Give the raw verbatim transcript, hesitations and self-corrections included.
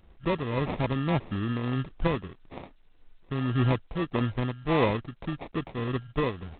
Beddoes had a nephew named Turgut, whom he had taken from abroad to teach the trade of building.